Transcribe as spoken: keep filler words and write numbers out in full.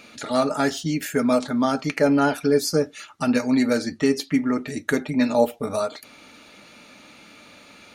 Zentralarchiv für Mathematiker-Nachlässe an der Universitätsbibliothek Göttingen aufbewahrt.